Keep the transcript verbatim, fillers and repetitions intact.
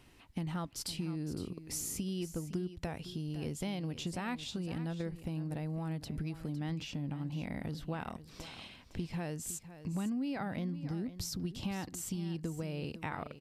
and helped to see the loop that he is in, which is actually another thing that I wanted to briefly mention on here as well. Because when we are in loops, we can't see the way out.